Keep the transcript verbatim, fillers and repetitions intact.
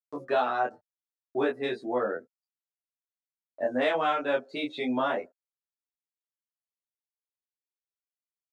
of God with his word. And they wound up teaching Mike.